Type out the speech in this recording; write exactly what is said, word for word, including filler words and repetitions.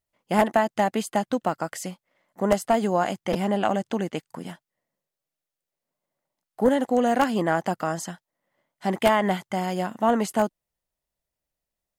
ja hän päättää pistää tupakaksi, kunnes tajuaa, ettei hänellä ole tulitikkuja. Kun hän kuulee rahinaa takansa, hän käännähtää ja valmistautuu